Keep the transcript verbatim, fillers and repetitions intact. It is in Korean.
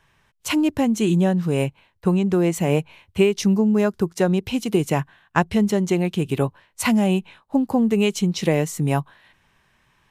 창립한 지 이 년 후에 동인도 회사의 대중국무역 독점이 폐지되자 아편 전쟁을 계기로 상하이, 홍콩 등에 진출하였으며